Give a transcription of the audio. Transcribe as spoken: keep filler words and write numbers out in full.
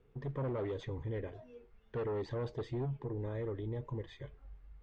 para la aviación general, pero es abastecido por una aerolínea comercial.